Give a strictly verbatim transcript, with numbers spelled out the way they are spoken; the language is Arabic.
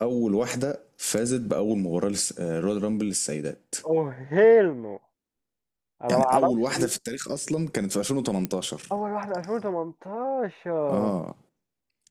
اول واحده فازت باول مباراه للس- آه، رويال رامبل للسيدات. اوه هيل نو، انا ما يعني اول اعرفش. واحده في التاريخ اصلا كانت في ألفين وتمنتاشر. اول واحده ألفين وتمنتاشر. اه